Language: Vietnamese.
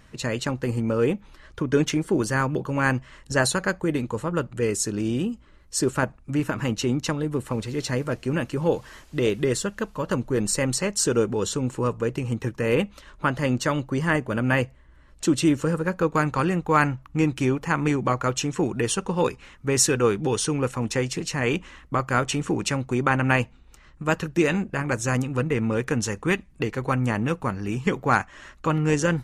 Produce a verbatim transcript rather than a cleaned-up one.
cháy trong tình hình mới. Thủ tướng Chính phủ giao Bộ Công an rà soát các quy định của pháp luật về xử lý, xử phạt vi phạm hành chính trong lĩnh vực phòng cháy chữa cháy và cứu nạn cứu hộ để đề xuất cấp có thẩm quyền xem xét sửa đổi bổ sung phù hợp với tình hình thực tế, hoàn thành trong quý hai của năm nay. Chủ trì phối hợp với các cơ quan có liên quan, nghiên cứu tham mưu báo cáo Chính phủ đề xuất Quốc hội về sửa đổi bổ sung luật phòng cháy chữa cháy, báo cáo Chính phủ trong quý ba năm nay. Và thực tiễn đang đặt ra những vấn đề mới cần giải quyết để cơ quan nhà nước quản lý hiệu quả, còn người dân